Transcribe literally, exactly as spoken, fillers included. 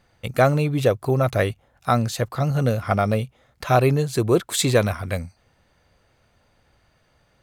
गांनै बिजाबखौ नाथाय आं सेबखांहोनो हानानै थारैनो जोबोद खुसि जानो हादों।